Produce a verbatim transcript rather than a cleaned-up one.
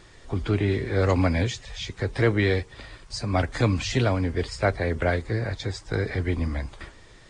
culturii românești și că trebuie să marcăm și la Universitatea Ebraică acest eveniment.